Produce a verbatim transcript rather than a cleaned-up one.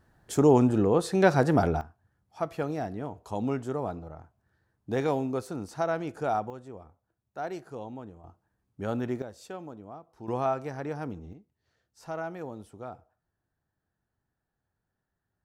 주로 온 줄로 생각하지 말라. 화평이 아니요 검을 주러 왔노라. 내가 온 것은 사람이 그 아버지와 딸이 그 어머니와 며느리가 시어머니와 불화하게 하려 함이니 사람의 원수가